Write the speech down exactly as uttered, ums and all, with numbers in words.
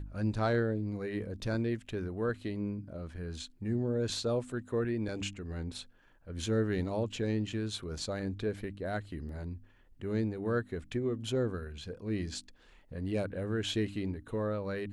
untiringly attentive to the working of his numerous self-recording instruments, observing all changes with scientific acumen, doing the work of two observers at least, and yet ever seeking to correlate